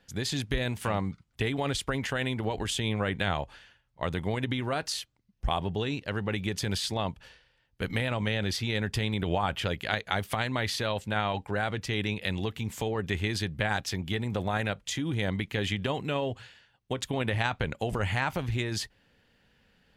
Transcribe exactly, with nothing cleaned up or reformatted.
This has been from day one of spring training to what we're seeing right now. Are there going to be ruts? Probably. Everybody gets in a slump. But man, oh man, is he entertaining to watch. Like I, I find myself now gravitating and looking forward to his at-bats and getting the lineup to him because you don't know what's going to happen. Over half of his